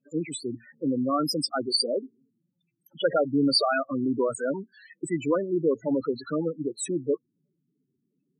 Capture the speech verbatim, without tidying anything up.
interested in the nonsense I just said, check out Be Messiah on Libro F M. If you join Libro promo code Tacoma, you get two books.